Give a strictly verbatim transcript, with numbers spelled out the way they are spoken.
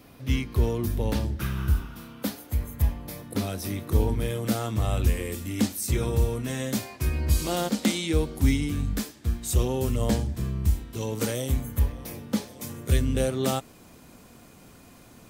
di colpo, quasi come una maledizione, ma io qui sono, dovrei prenderla.